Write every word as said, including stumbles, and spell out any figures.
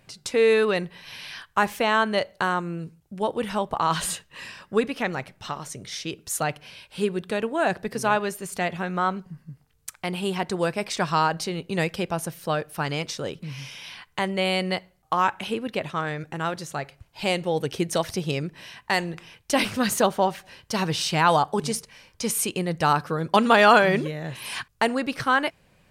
to two. And I found that um, what would help us, we became like passing ships. Like he would go to work because yeah. I was the stay-at-home mum mm-hmm. and he had to work extra hard to, you know, keep us afloat financially. Mm-hmm. And then I, he would get home and I would just like handball the kids off to him and take myself off to have a shower or just to sit in a dark room on my own. Yes. And we'd be kind of